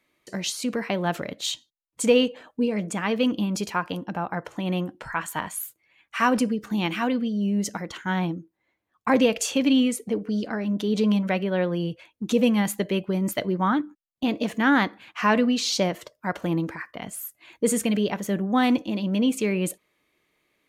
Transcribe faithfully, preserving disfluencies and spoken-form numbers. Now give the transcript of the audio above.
are super high leverage. Today, we are diving into talking about our planning process. How do we plan? How do we use our time? Are the activities that we are engaging in regularly giving us the big wins that we want? And if not, how do we shift our planning practice? This is going to be episode one in a mini series.